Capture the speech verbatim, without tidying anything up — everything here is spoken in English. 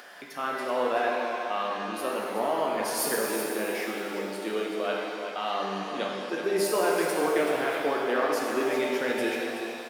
times and all of that. Um, there's nothing wrong necessarily with Dennis Schroeder and what he's doing, but um, you know, they still have things to work out in the half court. They're obviously living in transition.